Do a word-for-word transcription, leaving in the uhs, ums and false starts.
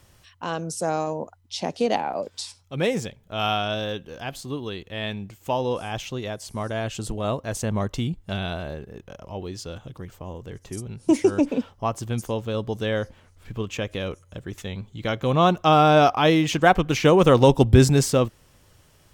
Um, so check it out. Amazing. Uh, absolutely. And follow Ashley at SmartAsh as well, S M R T. Uh, always a, a great follow there too. And I'm sure lots of info available there for people to check out everything you got going on. Uh, I should wrap up the show with our local business of